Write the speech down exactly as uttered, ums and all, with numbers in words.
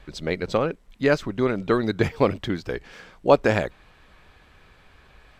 It's maintenance on it? Yes, we're doing it during the day on a Tuesday. What the heck?